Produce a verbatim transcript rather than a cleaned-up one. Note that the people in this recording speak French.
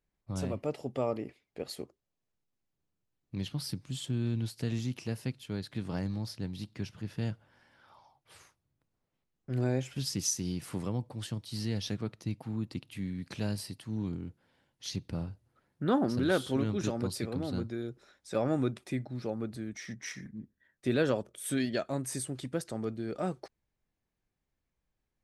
Ça m'a Ouais. pas trop parlé, perso. Mais je pense que c'est plus euh, nostalgique, l'affect, tu vois. Est-ce que vraiment c'est la musique que je préfère? Je Ouais. pense que c'est, c'est, faut vraiment conscientiser à chaque fois que t'écoutes et que tu classes et tout. euh, je sais pas. Non, Ça mais me là, pour saoule le un coup, peu de genre, en mode, c'est penser comme vraiment en ça. mode, euh, c'est vraiment en mode tes goûts, genre, en mode, euh, tu, tu, t'es là, genre, ce- il y a un de ces sons qui passe, t'es en mode, euh, ah,